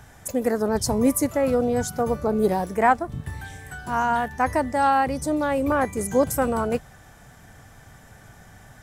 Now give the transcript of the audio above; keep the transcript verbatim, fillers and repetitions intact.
сме градоначалниците и оние што го планираат градот. А, така да речеме имаат изготвено